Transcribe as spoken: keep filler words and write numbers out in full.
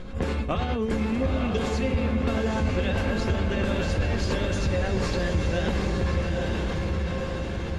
A un mundo sin palabras donde los besos se ausentan.